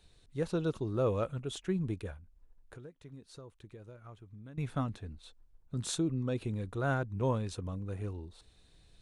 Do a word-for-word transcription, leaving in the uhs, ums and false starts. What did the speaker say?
Yet a little lower, and a stream began, collecting itself together out of many fountains, and soon making a glad noise among the hills.